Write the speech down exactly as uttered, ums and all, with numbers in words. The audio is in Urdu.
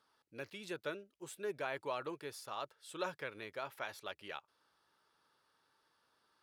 نتیجتاً، اس نے گائیکواڈوں کے ساتھ صلح کرنے کا فیصلہ کیا۔